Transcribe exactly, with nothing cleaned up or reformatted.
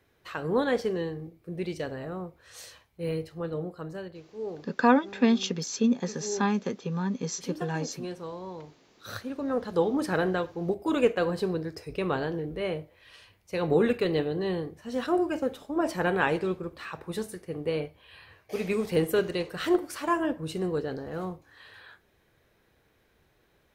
다 응원하시는 분들이잖아요. 예, 정말 너무 감사드리고. The current trend should be seen as a sign that demand is stabilizing. 중에서 일곱 명 다 너무 잘한다고 못 고르겠다고 하신 분들 되게 많았는데 제가 뭘 느꼈냐면은 사실 한국에서 정말 잘하는 아이돌 그룹 다 보셨을 텐데 우리 미국 댄서들의 그 한국 사랑을 보시는 거잖아요.